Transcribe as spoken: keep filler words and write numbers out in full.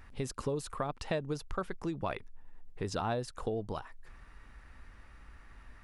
His close-cropped head was perfectly white, his eyes coal black.